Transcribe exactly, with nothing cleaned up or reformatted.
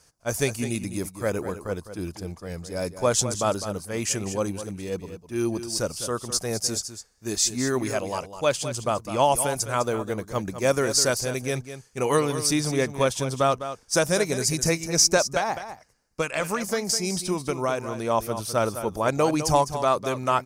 I think you need to give credit where credit's due to Tim Cramsey. I had questions about his innovation and what he was going to be able to do with the set of circumstances this year. We had a lot of questions about the offense and how they were going to come together as Seth Hennigan. You know, early in the season we had questions about Seth Hennigan. Is he taking a step back? But everything seems to have been right on the offensive side of the football. I know we talked about them not